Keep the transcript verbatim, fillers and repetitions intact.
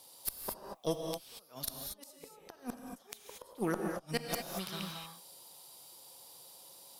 없어요. 삼십 분까지도 올라가는데